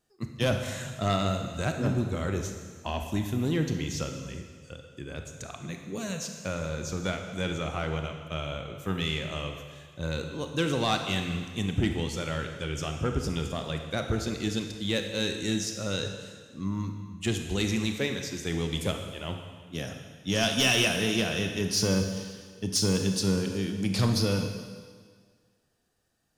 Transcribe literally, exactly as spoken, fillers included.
Yeah, uh, that Yeah. Noble Guard is awfully familiar to me suddenly. Uh, that's Dominic West. Uh, so that that is a high one up uh, for me. Of uh, l- there's a lot in in the prequels that are that is on purpose and is thought like that person isn't yet uh, is uh, mm, just blazingly famous as they will become. You know. Yeah, yeah, yeah, yeah, yeah. yeah. It, it's a, it's a, it's a, it becomes a